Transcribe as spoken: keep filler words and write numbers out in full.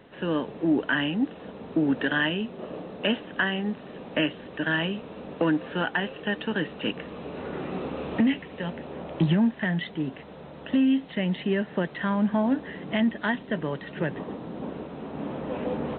zur U eins, U drei, S eins, S drei und zur Alster Touristik. Next stop, Jungfernstieg. Please change here for Town Hall and Alsterboat trips.